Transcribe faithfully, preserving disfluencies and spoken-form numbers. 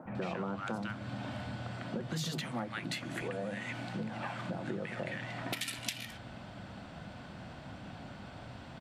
No, last time. time. Let's, Let's just do it like, like two feet away. away. Yeah, that'll be okay. Be okay.